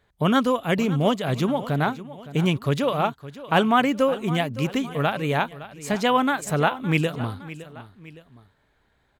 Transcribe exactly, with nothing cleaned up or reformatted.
ᱚᱱᱟ ᱫᱚ ᱟᱹᱰᱤ ᱢᱚᱸᱡᱽ ᱟᱸᱡᱚᱢᱚᱜ ᱠᱟᱱᱟ ! ᱤᱧᱤᱧ ᱠᱷᱚᱡᱚᱜᱼᱟ ᱟᱞᱢᱟᱨᱤ ᱫᱚ ᱤᱧᱟᱹᱜ ᱜᱤᱛᱤᱡ ᱚᱲᱟᱜ ᱨᱮᱭᱟᱜ ᱥᱟᱡᱟᱣᱱᱟ ᱥᱟᱞᱟᱜ ᱢᱤᱞᱟᱹᱜ ᱢᱟ ᱾